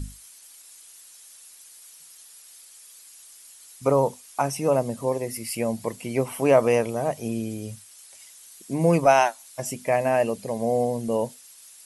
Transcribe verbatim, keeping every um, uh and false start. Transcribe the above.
Bro, ha sido la mejor decisión porque yo fui a verla y muy básica, nada del otro mundo.